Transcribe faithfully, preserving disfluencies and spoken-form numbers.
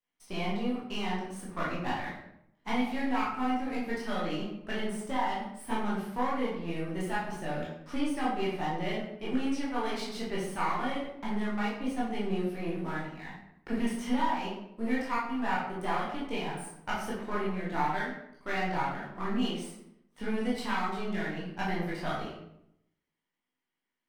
stand you and support you better. And if you're not going through infertility, but instead someone forwarded you this episode, please don't be offended. It means your relationship is solid and there might be something new for you to learn here. Because today, we are talking about the delicate dance of supporting your daughter, granddaughter, or niece through the challenging journey of infertility.